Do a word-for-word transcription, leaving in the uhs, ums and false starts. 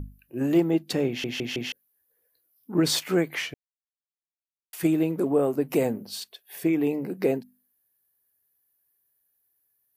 limitation, restriction, feeling the world against, feeling against